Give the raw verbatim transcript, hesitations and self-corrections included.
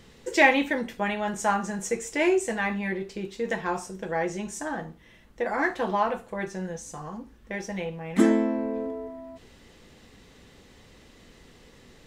This is Jenny from twenty-one Songs in six days, and I'm here to teach you the House of the Rising Sun. There aren't a lot of chords in this song. There's an A minor,